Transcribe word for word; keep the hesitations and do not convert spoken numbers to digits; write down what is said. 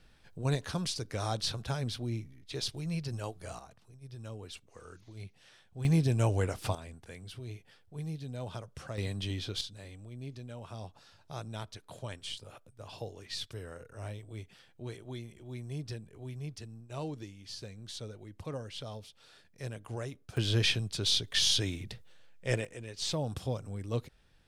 When it comes to God, sometimes we just, we need to know God. We need to know his word. We we need to know where to find things. We we need to know how to pray in Jesus' name. We need to know how uh, not to quench the, the Holy Spirit, right? We we we we need to we need to know these things so that we put ourselves in a great position to succeed. And it, and it's so important we look